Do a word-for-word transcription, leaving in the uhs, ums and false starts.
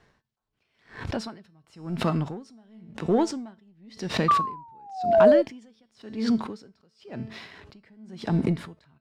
Das waren Informationen von Rosemarie, Rosemarie Wüstefeld von Impuls. Und alle, die sich jetzt für diesen Kurs interessieren, die können sich am Infotag